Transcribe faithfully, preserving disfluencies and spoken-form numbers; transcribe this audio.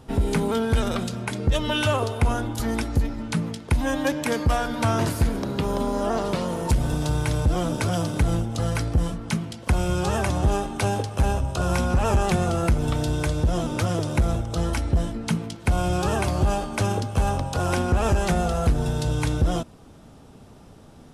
Give me love one thing, me make a bad man sing.